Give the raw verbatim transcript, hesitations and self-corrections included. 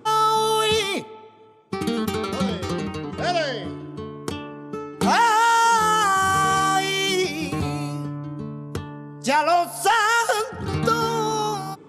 Oi. Hey. Ay, ya lo santo.